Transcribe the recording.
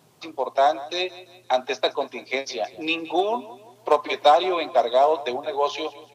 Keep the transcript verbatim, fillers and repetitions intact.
importante ante esta contingencia. Ningún propietario encargado de un negocio